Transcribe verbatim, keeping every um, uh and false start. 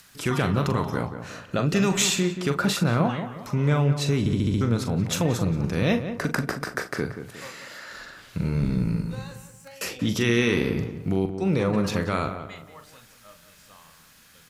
기억이 안 나더라고요. 람디는 혹시 기억하시나요? 분명 제 이 부르면서 엄청 웃었는데 크크크크크크. 음... 이게 뭐 꼭 내용은 제가